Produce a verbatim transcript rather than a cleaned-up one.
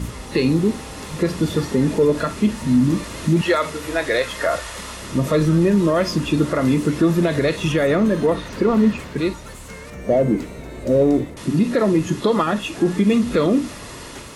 entendo o que as pessoas têm em colocar pepino no diabo do vinagrete, cara. Não faz o menor sentido pra mim, porque o vinagrete já é um negócio extremamente fresco, sabe? É o, literalmente o tomate, o pimentão